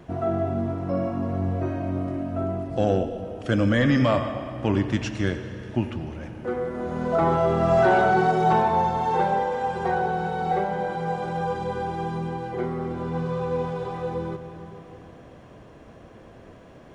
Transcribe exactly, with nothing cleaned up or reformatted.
O fenomenima političke kulture.